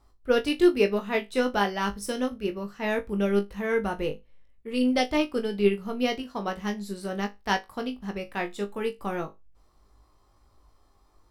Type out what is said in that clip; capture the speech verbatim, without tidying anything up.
প্ৰতিটো ব্যৱহাৰ্য বা লাভজনক ব্যৱসায়ৰ পুনৰুদ্ধাৰৰ বাবে ঋণদাতাই কোনো দীৰ্ঘম্যাদী সমাধান যোজনাক তাৎক্ষণিকভাৱে কাৰ্যকৰী কৰক।